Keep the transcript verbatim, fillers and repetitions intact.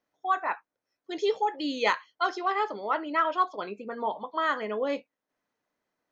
โคตรแบบพื้นที่โคตรดีอ่ะเราคิดว่าถ้าสมมติว่านีน่าเขาชอบสวนจริงๆมันเหมาะมากๆเลยนะเว้ย